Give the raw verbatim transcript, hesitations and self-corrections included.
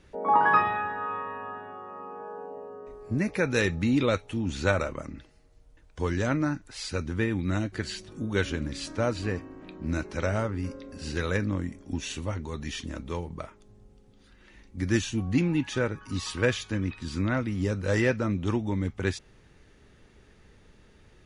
Nekada je bila tu zaravan, poljana sa dve unakrst ugažene staze na travi zelenoj u sva godišnja doba, gde su dimničar i sveštenik znali da jedan drugome pres...